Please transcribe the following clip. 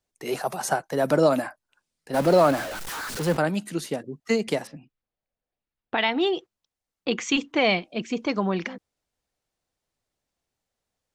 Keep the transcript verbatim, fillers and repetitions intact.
te deja pasar, te la perdona, te la perdona. Entonces para mí es crucial. ¿Ustedes qué hacen? Para mí existe, existe como el